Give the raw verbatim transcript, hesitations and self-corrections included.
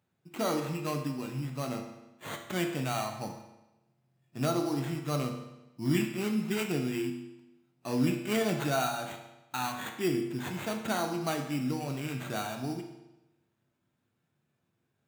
Because he's going to do what? He's going to strengthen our heart. In other words, he's going to reinvigorate or re-energize our spirit. Because see, sometimes we might get low on the inside. When we